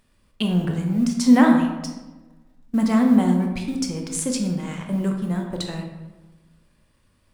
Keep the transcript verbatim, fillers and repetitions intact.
England tonight? Madame Mel repeated, sitting there and looking up at her.